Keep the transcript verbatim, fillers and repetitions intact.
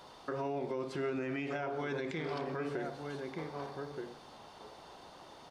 home, go through, and they meet halfway. They came out perfect. Halfway, they came out perfect.